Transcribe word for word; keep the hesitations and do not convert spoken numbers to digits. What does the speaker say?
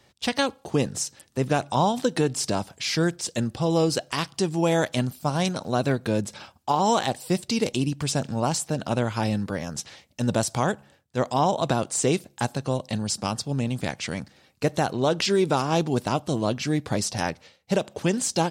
Check out Quince. They've got all the good stuff, shirts and polos, activewear, and fine leather goods, all at fifty to eighty percent less than other high-end brands. And the best part? They're all about safe, ethical, and responsible manufacturing. Get that luxury vibe without the luxury price tag. Hit up quince dot